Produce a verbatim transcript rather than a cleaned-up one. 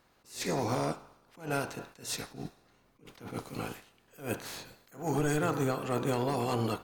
تتسعها فلا تتسع. متفق عليه. Evet. Ebu Hureyre radıyallahu anh